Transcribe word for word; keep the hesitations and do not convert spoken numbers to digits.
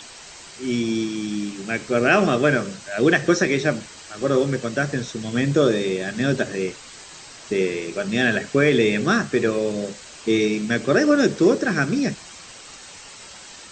Y me acordamos, bueno, algunas cosas que ella, me acuerdo vos me contaste en su momento de anécdotas de, de cuando iban a la escuela y demás, pero eh, me acordé, bueno, de tus otras amigas